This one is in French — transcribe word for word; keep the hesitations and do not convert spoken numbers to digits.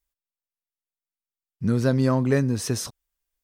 Nos amis anglais ne cesseront